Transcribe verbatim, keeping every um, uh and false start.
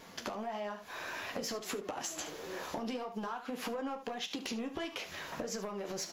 gegangen heuer. Es hat viel gepasst. Und ich habe nach wie vor noch ein paar Stückchen übrig, also wenn mir was